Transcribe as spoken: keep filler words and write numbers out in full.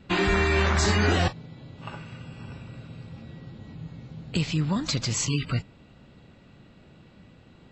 If you wanted to sleep with